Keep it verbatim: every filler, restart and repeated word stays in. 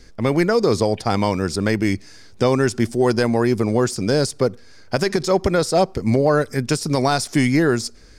I mean, we know those old-time owners, and maybe the owners before them were even worse than this, but I think it's opened us up more just in the last few years